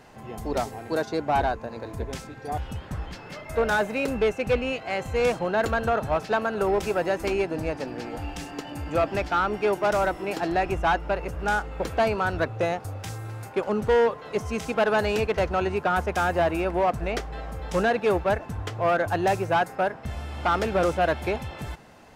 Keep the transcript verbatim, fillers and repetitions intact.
पूरा पूरा शेप बाहर आता है निकल के। तो नाजरीन बेसिकली ऐसे हुनरमंद और हौसलामंद लोगों की वजह से ये दुनिया चल रही है, जो अपने काम के ऊपर और अपनी अल्लाह की ज़ात पर इतना पुख्ता ईमान रखते हैं कि उनको इस चीज़ की परवाह नहीं है कि टेक्नोलॉजी कहाँ से कहाँ जा रही है। वो अपने हुनर के ऊपर और अल्लाह की ज़ात पर कामिल भरोसा रख के